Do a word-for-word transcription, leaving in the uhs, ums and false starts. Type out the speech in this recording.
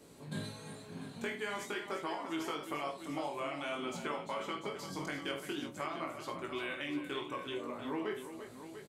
Tänkte jag en stekt tartar istället för att mala den eller skrapa köttet, så tänkte jag fintärna så att det blir enkelt att göra en råbiff.